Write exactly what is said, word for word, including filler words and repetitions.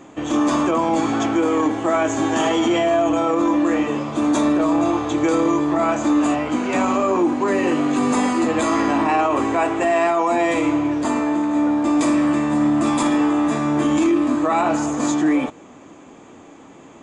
Don't you go crossing that yellow bridge. Don't you go crossing that yellow bridge. You don't know how it got that way. You can cross the street.